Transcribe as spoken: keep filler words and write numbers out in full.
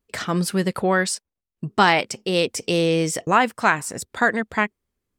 comes with a course, but it is live classes, partner practice,